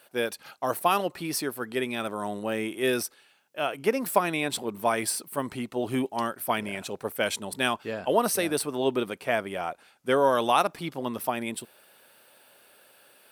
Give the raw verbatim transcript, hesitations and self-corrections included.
that our final piece here for getting out of our own way is uh, getting financial advice from people who aren't financial yeah. professionals. Now, yeah. I want to say yeah. this with a little bit of a caveat. There are a lot of people in the financial